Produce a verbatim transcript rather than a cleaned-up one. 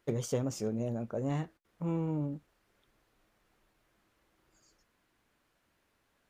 気がしちゃいますよね、なんかね。うん。